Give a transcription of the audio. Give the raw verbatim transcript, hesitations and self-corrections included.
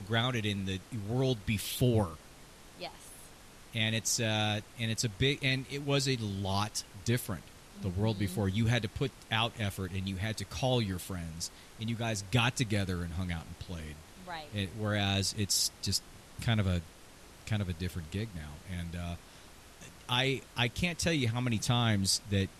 grounded in the world before. Yes. And it's uh, and it's a big and it was a lot different. The mm-hmm. world before, you had to put out effort and you had to call your friends and you guys got together and hung out and played. Right. It, whereas it's just kind of a kind of a different gig now. And uh, I I can't tell you how many times that